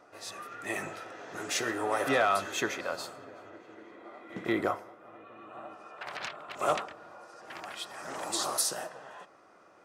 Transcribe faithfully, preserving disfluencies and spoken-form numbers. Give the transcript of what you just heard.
And I'm sure your wife Yeah, I'm sure she does. Here you go. Well, we're all set.